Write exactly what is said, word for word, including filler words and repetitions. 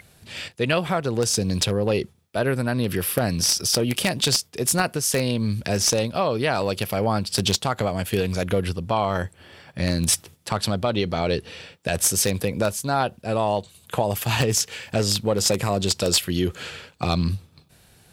They know how to listen and to relate better than any of your friends. So you can't just, it's not the same as saying, oh yeah, like if I wanted to just talk about my feelings, I'd go to the bar and talk to my buddy about it. That's the same thing. That's not at all qualifies as what a psychologist does for you. Um,